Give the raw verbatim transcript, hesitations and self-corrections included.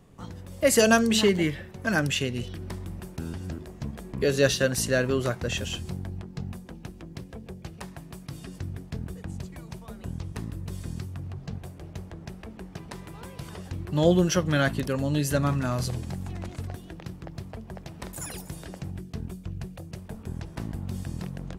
Neyse önemli bir şey değil. Önemli bir şey değil. Gözyaşlarını siler ve uzaklaşır. Ne olduğunu çok merak ediyorum. Onu izlemem lazım.